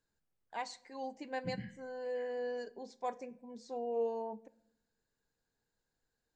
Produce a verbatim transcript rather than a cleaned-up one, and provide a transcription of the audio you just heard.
Acho que ultimamente eh, o Sporting começou.